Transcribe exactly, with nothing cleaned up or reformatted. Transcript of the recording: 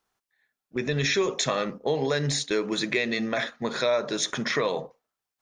Within a short time, all Leinster was again in MacMurchada's control.